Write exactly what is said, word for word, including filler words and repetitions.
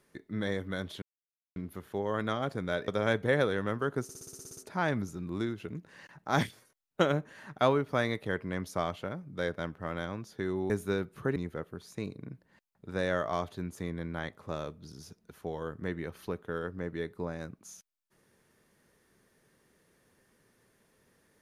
may have mentioned before or not, and that that I barely remember because time is an illusion. I I will be playing a character named Sasha, they them pronouns, who is the prettiest you've ever seen. They are often seen in nightclubs for maybe a flicker, maybe a glance.